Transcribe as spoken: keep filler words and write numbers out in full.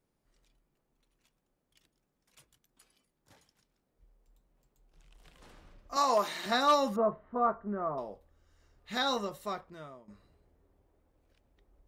Oh, hell the fuck no. Hell the fuck no.